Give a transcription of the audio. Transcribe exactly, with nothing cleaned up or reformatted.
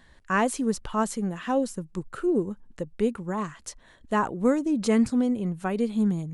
As he was passing the house of Buku, the big rat, that worthy gentleman invited him in.